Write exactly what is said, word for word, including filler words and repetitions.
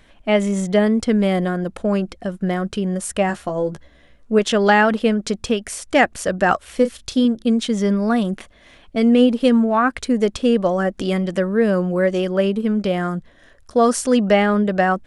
as is done to men on the point of mounting the scaffold, which allowed him to take steps about fifteen inches in length, and made him walk to the table at the end of the room, where they laid him down, closely bound about